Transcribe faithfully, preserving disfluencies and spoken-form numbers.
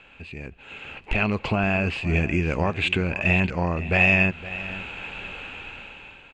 You had piano class, you had either orchestra and or band.